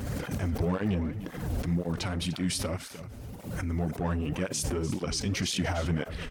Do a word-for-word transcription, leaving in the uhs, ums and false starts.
and boring, and the more times you do stuff and the more boring it gets, the less interest you have in it.